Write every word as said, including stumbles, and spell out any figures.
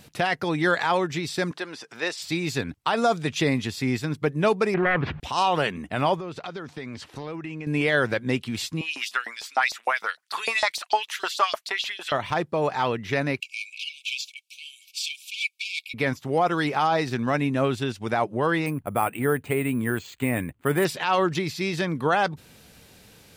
Tackle your allergy symptoms this season. I love the change of seasons, but nobody loves pollen and all those other things floating in the air that make you sneeze during this nice weather. Kleenex Ultra Soft Tissues are hypoallergenic against watery eyes and runny noses without worrying about irritating your skin. For this allergy season, grab